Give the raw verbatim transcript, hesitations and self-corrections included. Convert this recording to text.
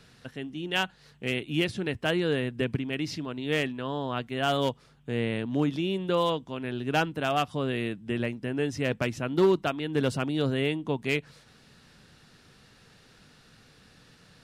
Argentina, eh, y es un estadio de, de primerísimo nivel, ¿no? Ha quedado eh, muy lindo, con el gran trabajo de, de la Intendencia de Paysandú, también de los amigos de ENCO que